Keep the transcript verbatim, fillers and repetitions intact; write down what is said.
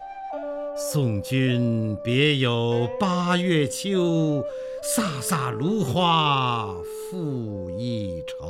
宋君别有八月秋，飒飒芦花复一愁。